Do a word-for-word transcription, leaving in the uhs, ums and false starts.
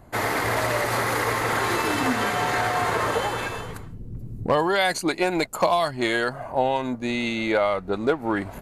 Well, we're actually in the car here on the uh, delivery